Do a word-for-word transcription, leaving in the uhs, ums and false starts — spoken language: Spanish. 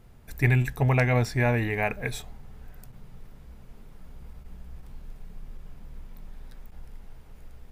tiene como la capacidad de llegar a eso.